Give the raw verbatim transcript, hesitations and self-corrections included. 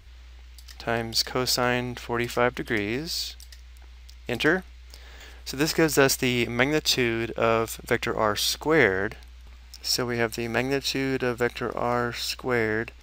times cosine forty-five degrees. Enter. So this gives us the magnitude of vector r squared. So we have the magnitude of vector r squared